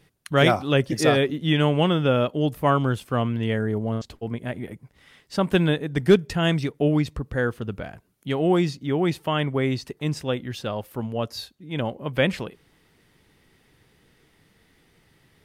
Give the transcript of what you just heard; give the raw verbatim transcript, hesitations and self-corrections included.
right? Yeah, like, exactly. uh, you know, one of the old farmers from the area once told me I, I, something, uh, the good times, you always prepare for the bad. You always, you always find ways to insulate yourself from what's, you know, eventually